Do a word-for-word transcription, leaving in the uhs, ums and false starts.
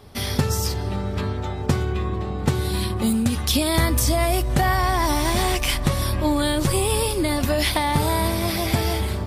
And you can't take back what we never had.